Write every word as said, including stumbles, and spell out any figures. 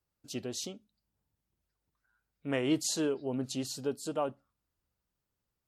自己的心。每一次我们及时的知道